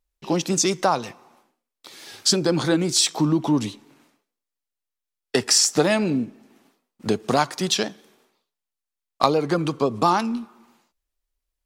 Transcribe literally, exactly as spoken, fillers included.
conștiinței tale. Suntem hrăniți cu lucruri extrem de practice, alergăm după bani,